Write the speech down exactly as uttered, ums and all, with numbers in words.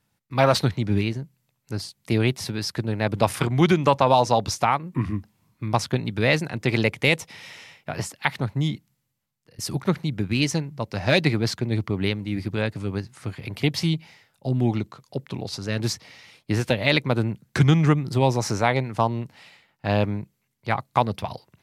Maar dat is nog niet bewezen. Dus theoretische wiskundigen hebben dat vermoeden dat dat wel zal bestaan. Mm-hmm. Maar ze kunnen het niet bewijzen. En tegelijkertijd ja, is het echt nog niet... is ook nog niet bewezen dat de huidige wiskundige problemen die we gebruiken voor, voor encryptie onmogelijk op te lossen zijn. Dus je zit er eigenlijk met een conundrum, zoals dat ze zeggen, van um, ja, kan het wel?